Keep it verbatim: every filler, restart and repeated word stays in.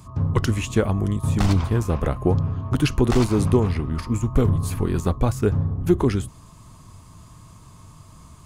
Oczywiście amunicji mu nie zabrakło, gdyż po drodze zdążył już uzupełnić swoje zapasy, wykorzystując